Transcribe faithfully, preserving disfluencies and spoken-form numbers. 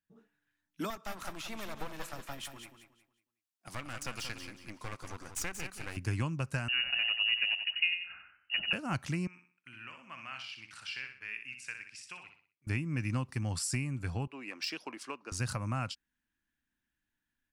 לא אלפיים וחמישים, אלא בוא נלך ל-אלפיים ושמונים. אבל מהצד השני, עם כל הכבוד לצדק ולהיגיון בטענה, משבר האקלים לא ממש מתחשב באי צדק היסטורי. ואם מדינות כמו סין והודו ימשיכו לפלוט גזי חממה